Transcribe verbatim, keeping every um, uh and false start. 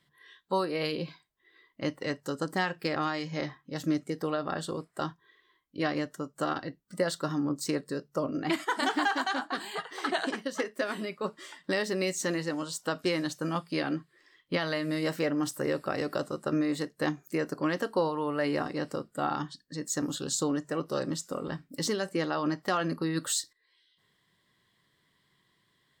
Voi ei. Et, et, tota, tärkeä aihe, jos miettii tulevaisuutta. Ja, ja tota, että pitäisiköhän mun siirtyä tonne. Ja sitten mä niin kuin löysin itseni semmoisesta pienestä Nokian jälleenmyyjäfirmasta, joka, joka tota, myy sitten tietokoneita kouluille ja, ja tota, sitten semmoiselle suunnittelutoimistolle. Ja sillä tiellä on, että tämä oli niin kuin yksi